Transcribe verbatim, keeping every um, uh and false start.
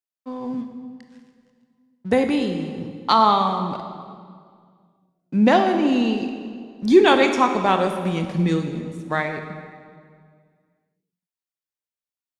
Oh, baby, um, Melanie, you know, they talk about us being chameleons, right?